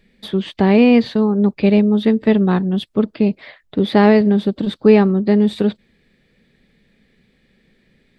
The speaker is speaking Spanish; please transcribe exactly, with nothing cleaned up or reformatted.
asusta eso, no queremos enfermarnos porque tú sabes, nosotros cuidamos de nuestros